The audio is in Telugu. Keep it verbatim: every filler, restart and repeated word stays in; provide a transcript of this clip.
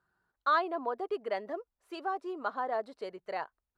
ఆయన మొదటి గ్రంథం శివాజీ మహారాజు చరిత్ర.